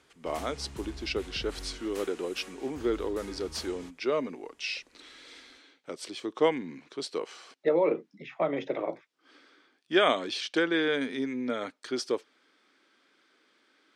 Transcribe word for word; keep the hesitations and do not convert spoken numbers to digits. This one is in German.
Bahls, politischer Geschäftsführer der deutschen Umweltorganisation Germanwatch. Herzlich willkommen, Christoph. Jawohl, ich freue mich darauf. Ja, ich stelle Ihnen Christoph